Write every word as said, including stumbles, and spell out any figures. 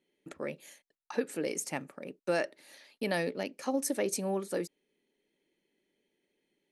temporary. Hopefully it's temporary, but, you know, like cultivating all of those